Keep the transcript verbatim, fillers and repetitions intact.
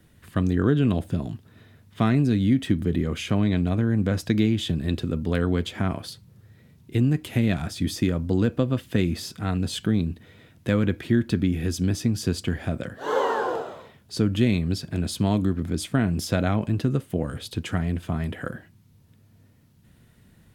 from the original film, finds a YouTube video showing another investigation into the Blair Witch house. In the chaos, you see a blip of a face on the screen that would appear to be his missing sister Heather. So James and a small group of his friends set out into the forest to try and find her.